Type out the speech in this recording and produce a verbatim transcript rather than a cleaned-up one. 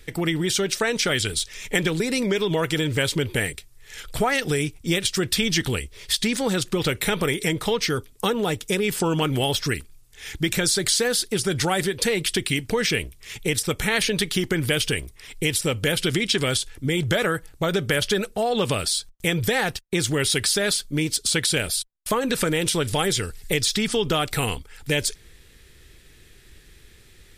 equity research franchises, and a leading middle-market investment bank. Quietly, yet strategically, Stifel has built a company and culture unlike any firm on Wall Street. Because success is the drive it takes to keep pushing. It's the passion to keep investing. It's the best of each of us made better by the best in all of us. And that is where success meets success. Find a financial advisor at Stifel dot com. That's